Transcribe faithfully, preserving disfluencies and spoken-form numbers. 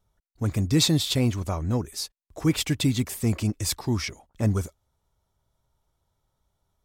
When conditions change without notice, quick strategic thinking is crucial. And with